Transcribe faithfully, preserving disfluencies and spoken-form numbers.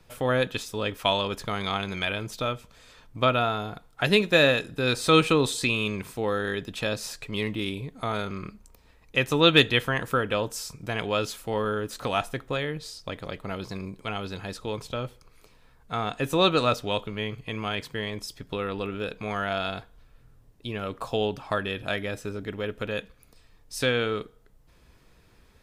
for it just to like follow what's going on in the meta and stuff. But uh, I think that the social scene for the chess community, um, it's a little bit different for adults than it was for Scholastic players. Like like when I was in when I was in high school and stuff, uh, it's a little bit less welcoming in my experience. People are a little bit more, uh, you know, cold-hearted, I guess is a good way to put it. So